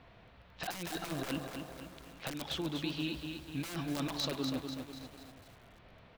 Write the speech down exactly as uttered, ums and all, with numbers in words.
فأما الأول فالمقصود به ما هو مقصد